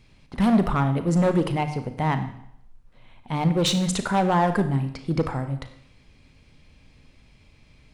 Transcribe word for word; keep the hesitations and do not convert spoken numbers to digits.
Depend upon it, it was nobody connected with them. And wishing Mister Carlyle good night, he departed.